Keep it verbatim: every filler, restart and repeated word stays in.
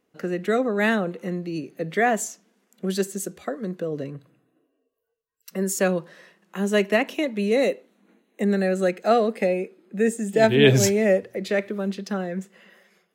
because I drove around and the address was just this apartment building. And so I was like, that can't be it. And then I was like, oh, okay, this is definitely it. Is. it. I checked a bunch of times.